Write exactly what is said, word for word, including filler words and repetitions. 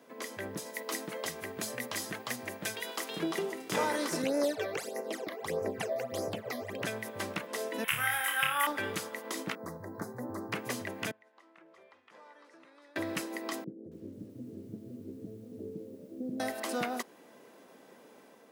What is it that ran out? Left us.